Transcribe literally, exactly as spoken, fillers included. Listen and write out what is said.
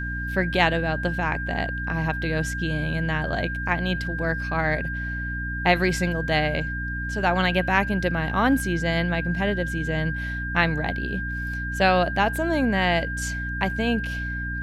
forget about the fact that I have to go skiing and that like I need to work hard every single day so that when I get back into my on season, my competitive season, I'm ready. So that's something that I think